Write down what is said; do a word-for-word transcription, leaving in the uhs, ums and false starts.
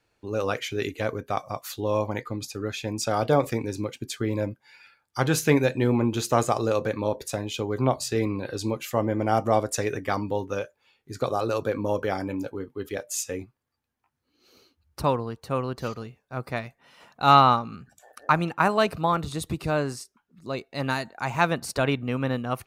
little extra that you get with that, that floor when it comes to rushing. So I don't think there's much between them. I just think that Newman just has that little bit more potential. We've not seen as much from him, and I'd rather take the gamble that he's got that little bit more behind him that we've, we've yet to see. Totally, totally, totally. Okay. Um, I mean, I like Mond just because, like, and I I haven't studied Newman enough